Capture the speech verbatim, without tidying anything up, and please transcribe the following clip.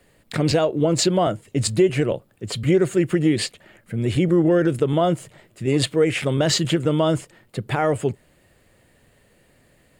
Comes out once a month. It's digital. It's beautifully produced. From the Hebrew word of the month to the inspirational message of the month to powerful